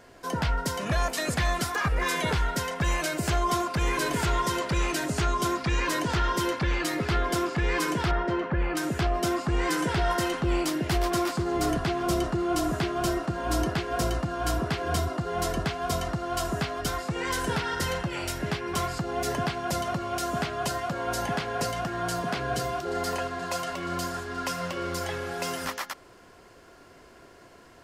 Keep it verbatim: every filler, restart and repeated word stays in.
Nothing's gonna stop me. Feeling so, feeling so, feeling so, feeling so, feeling so, feeling so, feeling so, feeling so, feeling so,